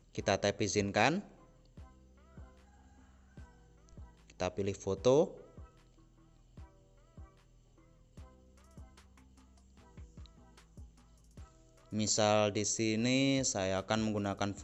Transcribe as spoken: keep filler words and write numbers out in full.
Kita tap izinkan. Kita pilih foto. Misal di sini saya akan menggunakan